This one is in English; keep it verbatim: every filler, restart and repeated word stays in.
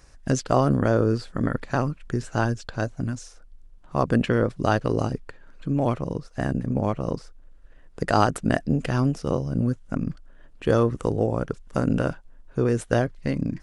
As Dawn rose from her couch beside Tithonus, harbinger of light alike to mortals and immortals, the gods met in council, and with them Jove, the lord of thunder, who is their king,